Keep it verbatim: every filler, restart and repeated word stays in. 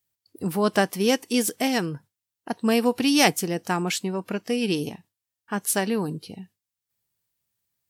Вот ответ из Н, от моего приятеля, тамошнего протоиерея, отца Леонтия.